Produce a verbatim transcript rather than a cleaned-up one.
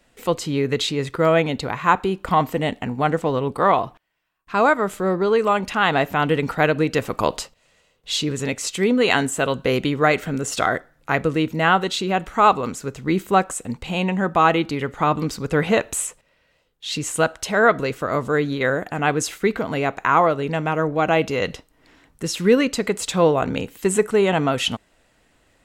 to you that she is growing into a happy, confident, and wonderful little girl. However, for a really long time, I found it incredibly difficult. She was an extremely unsettled baby right from the start. I believe now that she had problems with reflux and pain in her body due to problems with her hips. She slept terribly for over a year, and I was frequently up hourly no matter what I did. This really took its toll on me, physically and emotionally.